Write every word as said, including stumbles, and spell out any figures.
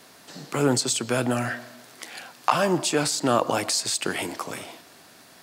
Brother and Sister Bednar, I'm just not like Sister Hinckley.